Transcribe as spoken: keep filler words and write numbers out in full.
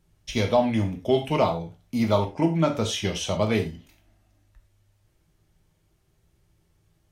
d'Òmnium Cultural i del Club Natació Sabadell.